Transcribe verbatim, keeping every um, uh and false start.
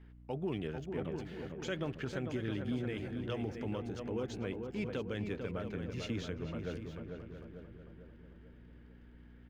Ogólnie rzecz biorąc, przegląd piosenki religijnej, domów pomocy społecznej i to będzie tematem dzisiejszego magazynu.